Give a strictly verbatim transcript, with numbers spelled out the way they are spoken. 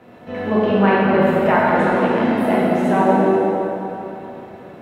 looking like with doctor's appointments. And so